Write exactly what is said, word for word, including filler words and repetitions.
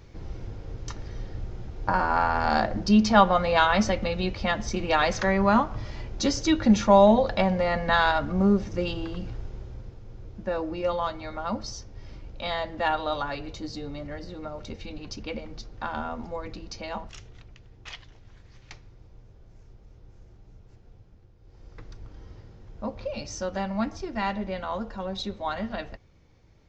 uh, detailed on the eyes, like maybe you can't see the eyes very well, just do Control and then uh, move the the wheel on your mouse, and that'll allow you to zoom in or zoom out if you need to get into uh, more detail. Okay, so then once you've added in all the colors you've wanted, I've